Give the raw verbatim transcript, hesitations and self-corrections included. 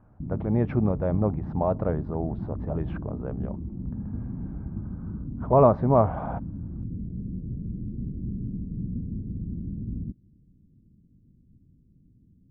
Dakle, nije čudno da je mnogi smatraju i zovu socijalističkom zemljom. Hvala vam svima.